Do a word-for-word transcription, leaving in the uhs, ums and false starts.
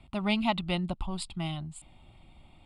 The ring had been the postman's.